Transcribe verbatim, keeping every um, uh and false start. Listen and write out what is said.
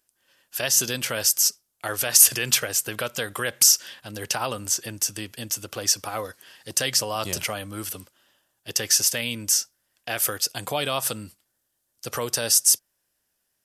vested interests are vested interests. They've got their grips and their talons into the into the place of power. It takes a lot yeah. to try and move them. It takes sustained effort, and quite often the protests